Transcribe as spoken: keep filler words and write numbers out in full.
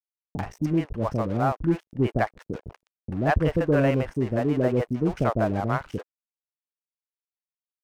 à six mille trois cents dollars plus des taxes. La préfète de la M R C Vallée de la Gatineau, Chantal Lamarche,